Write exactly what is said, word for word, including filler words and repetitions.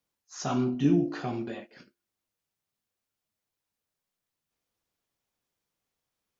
Some do come back.